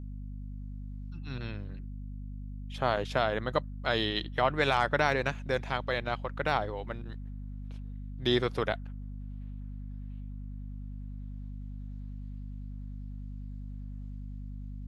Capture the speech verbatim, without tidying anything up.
อืมใช่ใช่มันก็ไอย้อนเวลาก็ได้ด้วยนะเดินทางไปในอนาคตก็ได้โหมันดีสุดๆอะ